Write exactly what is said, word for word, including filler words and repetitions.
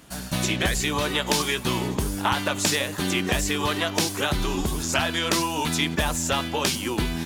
Тебя сегодня уведу ото всех, тебя сегодня украду, заберу тебя с собою